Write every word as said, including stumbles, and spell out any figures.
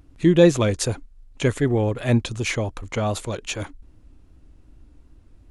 A few days later, Geoffrey Ward entered the shop of Giles Fletcher.